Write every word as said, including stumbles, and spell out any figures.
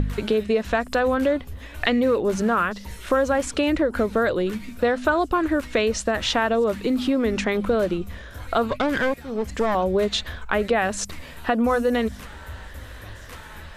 it gave the effect I wondered? I knew it was not, for as I scanned her covertly, there fell upon her face that shadow of inhuman tranquility, of unearthly withdrawal which, I guessed, had more than any